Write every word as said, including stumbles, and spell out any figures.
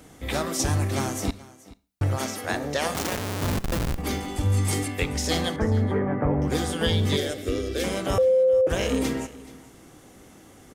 Come Santa Claus, Santa Claus ran down fixing and bringing an old reindeer, pulling off.